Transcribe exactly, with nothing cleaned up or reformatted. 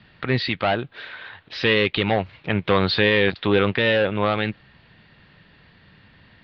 principal se quemó. Entonces tuvieron que nuevamente